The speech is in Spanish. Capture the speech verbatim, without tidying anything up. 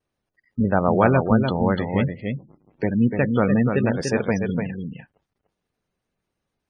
Midawala punto org permite actualmente la reserva en línea.